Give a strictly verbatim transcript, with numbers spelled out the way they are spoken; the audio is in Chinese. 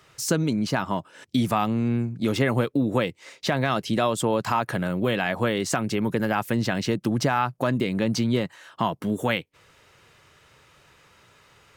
声明一下哈，以防有些人会误会，像刚刚有提到说他可能未来会上节目跟大家分享一些独家观点跟经验，好，不会。